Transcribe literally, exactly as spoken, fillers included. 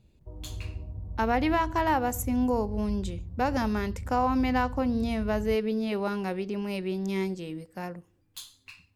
Abali baakale abasinga obungi bagamba nti kawoomerako nnyo enva z'ebinyeebwa nga birimu ebyennyanja ebikalu.